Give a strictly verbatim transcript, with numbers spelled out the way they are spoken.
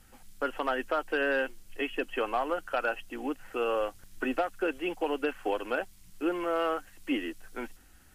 personalitate excepțională care a știut să privească dincolo de forme în spirit. În